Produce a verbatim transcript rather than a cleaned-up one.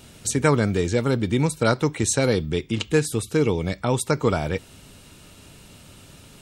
L'università olandese avrebbe dimostrato che sarebbe il testosterone a ostacolare